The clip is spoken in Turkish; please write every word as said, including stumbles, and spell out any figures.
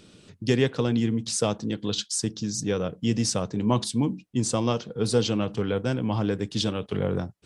Geriye kalan yirmi iki saatin yaklaşık sekiz ya da yedi saatini maksimum insanlar özel jeneratörlerden, mahalledeki jeneratörlerden